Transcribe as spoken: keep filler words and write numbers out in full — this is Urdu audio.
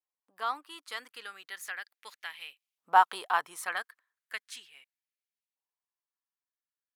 گاؤں کی چند کلومیٹر سڑک پختہ ہے، باقی آدھی سڑک کچی ہے۔